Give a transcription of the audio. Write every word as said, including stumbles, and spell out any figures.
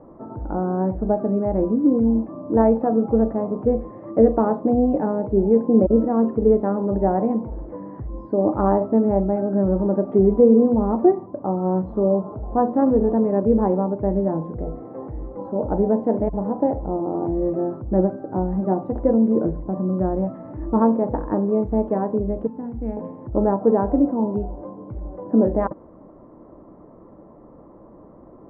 सुबह सभी मैं रेडी हुई हूँ। लाइट सा बिल्कुल रखा है क्योंकि इधर पास में ही चीज़ की नई ब्रांच खुली है जहाँ हम लोग जा रहे हैं। सो आज मैं बहन भाई में घर वालों को मतलब ट्रीट दे रही हूँ वहाँ पर। सो फर्स्ट टाइम विजिट है मेरा भी, भाई वहाँ पर पहले जा चुका है। सो अभी बस चलते हैं वहाँ पर और मैं बस हिजाब सेट करूँगी और उसके बाद हम लोग जा रहे हैं। वहाँ कैसा एम्बियंस है, क्या चीज़ है, किस तरह से है, वो मैं आपको जाके दिखाऊँगी। तो मिलते हैं।